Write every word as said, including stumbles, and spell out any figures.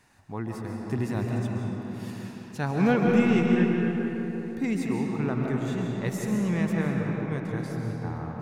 멀리서 들리지 않겠지만. 자, 오늘 우리 페이지로 글 남겨주신 S님의 사연을 꾸며드렸습니다.